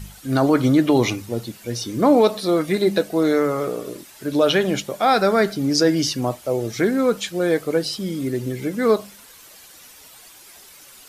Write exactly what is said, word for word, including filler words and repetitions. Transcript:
налоги не должен платить в России. Ну вот ввели такое предложение, что а давайте независимо от того, живет человек в России или не живет,